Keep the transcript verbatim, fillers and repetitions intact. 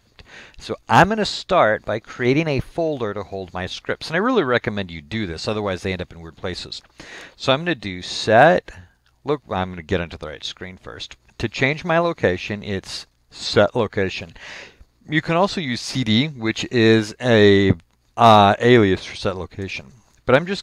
So I'm going to start by creating a folder to hold my scripts. And I really recommend you do this, otherwise they end up in weird places. So I'm going to do set, look, I'm going to get into the right screen first. To change my location, it's set location. You can also use C D, which is a uh, alias for set location. But I'm just